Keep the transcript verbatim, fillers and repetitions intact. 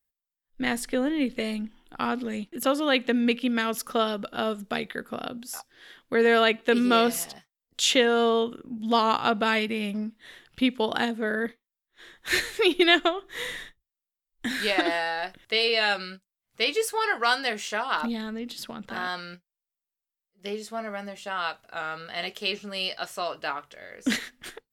masculinity thing, oddly. It's also like the Mickey Mouse Club of biker clubs, where they're like the yeah. most chill, law-abiding people ever. You know? Yeah. They um they just want to run their shop. Yeah, they just want that. Um they just want to run their shop um and occasionally assault doctors.